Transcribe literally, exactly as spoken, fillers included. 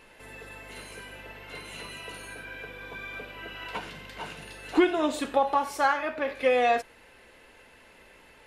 Qui non si può passare perché